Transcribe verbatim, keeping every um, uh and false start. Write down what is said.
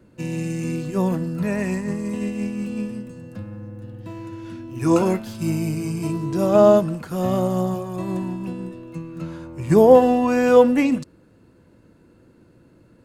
Your name, your kingdom come, your will be done.